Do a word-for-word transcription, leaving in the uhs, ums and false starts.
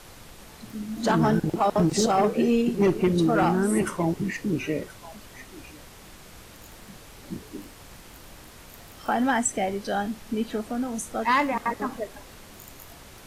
جهان پادشاهی تو راست. خاموش میشه. خانم عسکری جان میکروفون استاد. بله